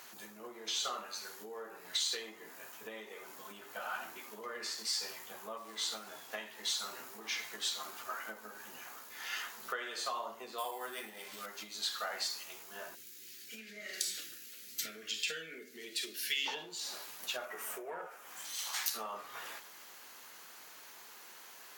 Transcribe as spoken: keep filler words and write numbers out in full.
to know your Son as their Lord and their Savior, that today they would believe God and be gloriously saved and love your Son and thank your Son and worship your Son forever and ever. We pray this all in his all-worthy name, Lord Jesus Christ. Amen. Amen. Now, would you turn with me to Ephesians chapter four? Um,